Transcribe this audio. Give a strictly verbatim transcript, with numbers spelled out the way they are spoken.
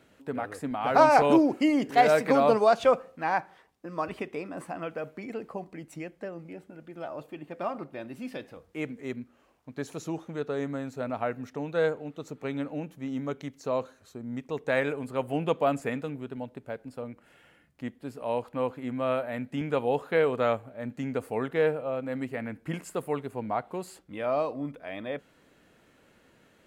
Der maximal ah, und so. Uh, hi, dreißig ja, Sekunden genau. war es schon. Nein, manche Themen sind halt ein bisschen komplizierter und müssen ein bisschen ausführlicher behandelt werden. Das ist halt so. Eben, eben. Und das versuchen wir da immer in so einer halben Stunde unterzubringen. Und wie immer gibt es auch so im Mittelteil unserer wunderbaren Sendung, würde Monty Python sagen, gibt es auch noch immer ein Ding der Woche oder ein Ding der Folge, äh, nämlich einen Pilz der Folge von Markus. Ja, und eine